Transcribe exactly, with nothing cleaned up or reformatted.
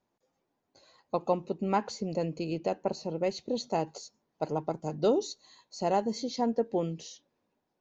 El còmput màxim d'antiguitat per serveis prestats, per l'apartat dos, serà de seixanta punts.